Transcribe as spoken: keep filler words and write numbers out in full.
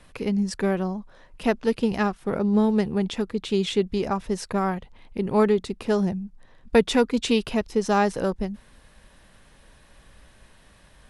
in his girdle, kept looking out for a moment when Chokichi should be off his guard in order to kill him, but Chokichi kept his eyes open.